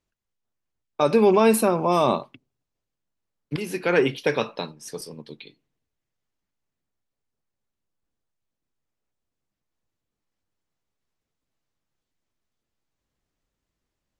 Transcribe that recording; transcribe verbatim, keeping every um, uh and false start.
あ、でも、舞さんは、自ら行きたかったんですか、その時。